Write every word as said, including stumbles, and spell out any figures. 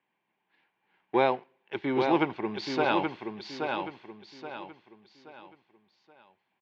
Well, if he was well, living for himself, if he was living for himself, if he was living for himself,